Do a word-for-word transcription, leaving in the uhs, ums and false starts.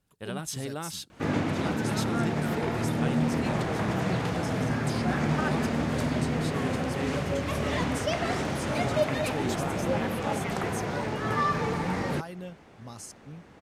Ja, daar laten ze helaas... Laten ze zo Keine Masken